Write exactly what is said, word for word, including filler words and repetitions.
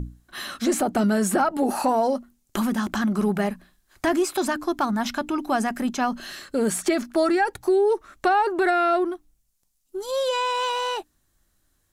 že sa tam zabuchol, povedal pán Gruber. Takisto zaklopal na škatulku a zakričal: Ste v poriadku, pán Brown? Nie!